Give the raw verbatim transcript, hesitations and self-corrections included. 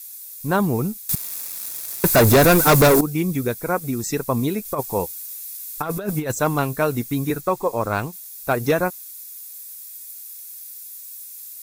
Namun, ketajaran Abah Udin juga kerap diusir pemilik toko. Abah biasa mangkal di pinggir toko orang, tak jarang